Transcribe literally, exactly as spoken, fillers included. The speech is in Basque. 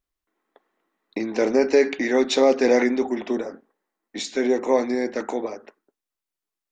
Internetek iraultza bat eragin du kulturan, istorioko handienetako bat.